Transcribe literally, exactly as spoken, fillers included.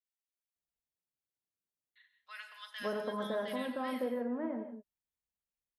Bueno, como te había comentado anteriormente,